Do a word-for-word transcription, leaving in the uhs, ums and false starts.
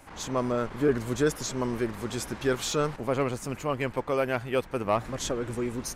Czy mamy wiek dwudziesty, czy mamy wiek dwudziesty pierwszy? Uważam, że jestem członkiem pokolenia J P dwa. Marszałek województwa